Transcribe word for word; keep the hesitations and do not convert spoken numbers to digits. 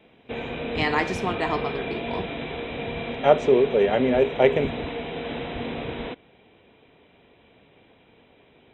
and I just wanted to help other people. Absolutely. I mean, I, I can